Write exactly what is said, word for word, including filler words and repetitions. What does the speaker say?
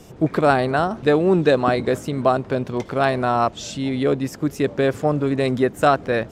Ucraina, de unde mai găsim bani pentru Ucraina și e o discuție pe fondurile înghețate